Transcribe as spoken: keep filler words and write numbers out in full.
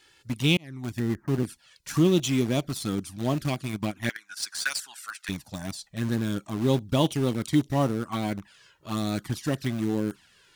began with a sort of trilogy of episodes, one talking about having the successful first day of class, and then a, a real belter of a two-parter on uh, constructing your